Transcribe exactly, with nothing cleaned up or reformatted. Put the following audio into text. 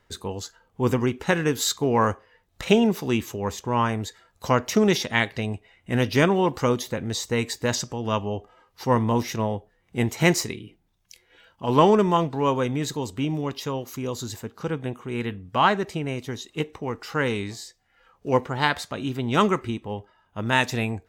musicals with a repetitive score, painfully forced rhymes, cartoonish acting, and a general approach that mistakes decibel level for emotional intensity. Alone among Broadway musicals, Be More Chill feels as if it could have been created by the teenagers it portrays, or perhaps by even younger people imagining